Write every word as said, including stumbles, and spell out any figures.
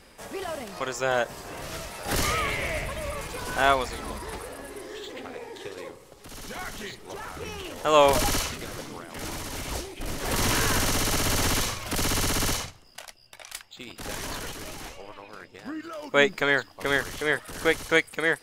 Reloading. What is that? That wasn't cool. Just trying to kill you. Hello. Gee, thanks for over and over again. Wait, come here, come here, come here. Quick, quick, come here.